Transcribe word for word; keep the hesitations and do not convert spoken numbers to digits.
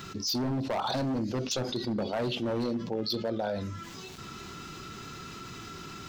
Beziehungen vor allem im wirtschaftlichen Bereich neue Impulse verleihen.